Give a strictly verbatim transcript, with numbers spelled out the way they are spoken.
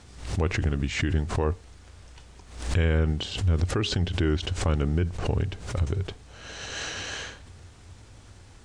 what you're going to be shooting for. And now the first thing to do is to find a midpoint of it.